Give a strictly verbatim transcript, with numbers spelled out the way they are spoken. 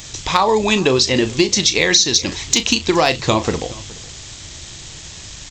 power windows, and a vintage air system to keep the ride comfortable.